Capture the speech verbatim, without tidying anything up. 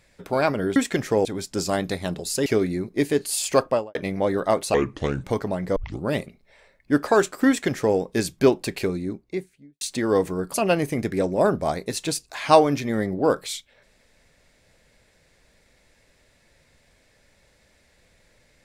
parameters, cruise control, it was designed to handle safe kill you if it's struck by lightning while you're outside playing Pokemon Go in the rain. Your car's cruise control is built to kill you if you steer over a cliff. It's not anything to be alarmed by, it's just how engineering works.